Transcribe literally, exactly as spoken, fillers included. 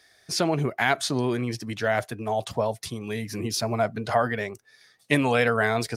someone who absolutely needs to be drafted in all twelve team leagues. And he's someone I've been targeting in the later rounds because